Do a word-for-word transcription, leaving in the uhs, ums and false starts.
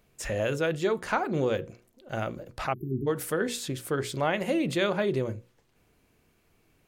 It has uh, Joe Cottonwood um, popping aboard first. He's first in line. Hey, Joe, how you doing?